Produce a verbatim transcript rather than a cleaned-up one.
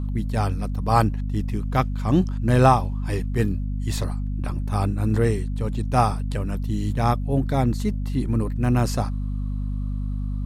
วิจารณ์รัฐบาลที่ถือกักขังในลาวให้เป็นอิสระดังทานอันเรโจจิต้าเจ้าหน้าที่จากองค์การสิทธิมนุษย์นานาชาติ